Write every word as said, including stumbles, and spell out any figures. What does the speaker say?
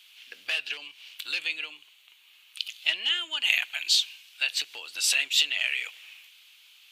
the bedroom, living room. And now what happens? Let's suppose the same scenario.